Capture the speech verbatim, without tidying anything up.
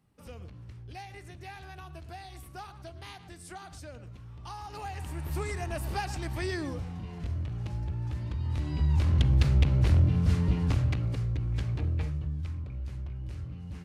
Ladies and gentlemen, on the bass, Doctor Matt Destruction, all the way from Sweden, especially for you.